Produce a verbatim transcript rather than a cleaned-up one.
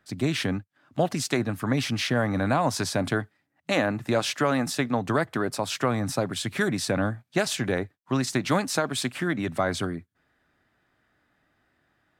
Investigation, Multi-State Information Sharing and Analysis Center, and the Australian Signal Directorate's Australian Cybersecurity Center yesterday released a joint cybersecurity advisory.